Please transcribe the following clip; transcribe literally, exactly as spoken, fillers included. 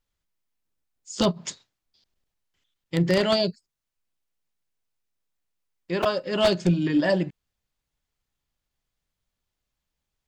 بالظبط. انت ايه رايك؟ ايه رايك ايه رايك في ال- الاهلي؟